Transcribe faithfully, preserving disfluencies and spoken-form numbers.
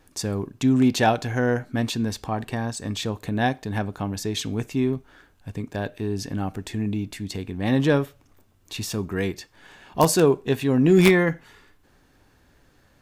So do reach out to her, mention this podcast, and she'll connect and have a conversation with you. I think that is an opportunity to take advantage of. She's so great. Also, if you're new here,